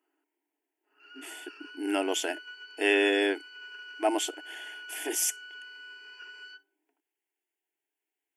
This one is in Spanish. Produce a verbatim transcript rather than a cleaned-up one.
No lo sé. Eh, vamos... Es